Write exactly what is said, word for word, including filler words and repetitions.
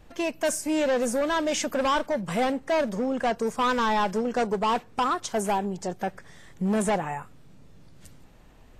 की एक तस्वीर, एरिजोना में शुक्रवार को भयंकर धूल का तूफान आया। धूल का गुबार पांच हजार मीटर तक नजर आया।